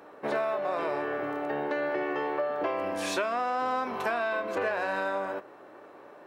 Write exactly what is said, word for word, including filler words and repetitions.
I'm up, sometimes down.